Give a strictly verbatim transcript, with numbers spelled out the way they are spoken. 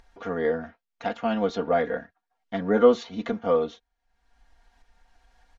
career, Tatwine was a writer, and riddles he composed